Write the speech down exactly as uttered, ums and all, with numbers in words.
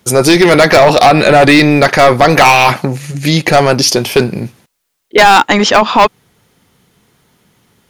Also natürlich immer danke auch an Nadine Nakawanga. Wie kann man dich denn finden? Ja, eigentlich auch hauptsächlich